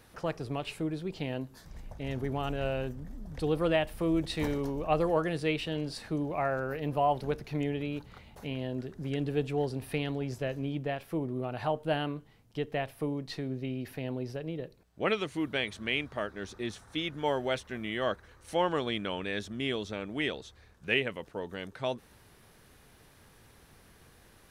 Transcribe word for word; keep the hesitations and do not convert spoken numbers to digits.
collect as much food as we can, and we want to deliver that food to other organizations who are involved with the community and the individuals and families that need that food. We want to help them get that food to the families that need it. One of the food bank's main partners is Feed More Western New York, formerly known as Meals on Wheels. They have a program called